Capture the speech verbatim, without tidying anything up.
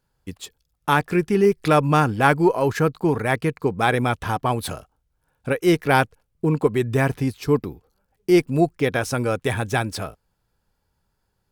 Pitch आकृतिले क्लबमा लागुऔषधको र्याकेटको बारेमा थाहा पाउँछ र एक रात उनको विद्यार्थी छोटु एक मूक केटासँग त्यहाँ जान्छ।